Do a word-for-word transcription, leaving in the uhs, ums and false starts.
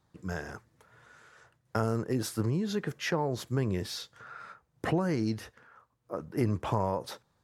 Nightmare. And it's the music of Charles Mingus, played uh, in part